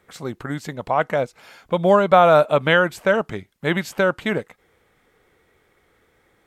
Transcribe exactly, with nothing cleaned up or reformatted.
actually producing a podcast, but more about a, a marriage therapy. Maybe it's therapeutic.